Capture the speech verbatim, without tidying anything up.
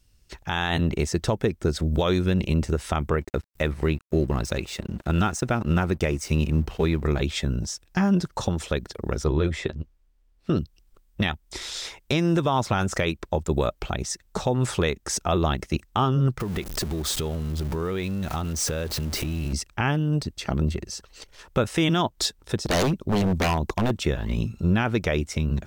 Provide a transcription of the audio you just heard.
And it's a topic that's woven into the fabric of every organization. And that's about navigating employee relations and conflict resolution. Hmm. Now, in the vast landscape of the workplace, conflicts are like the unpredictable storms brewing uncertainties and challenges. But fear not, for today we embark on a journey navigating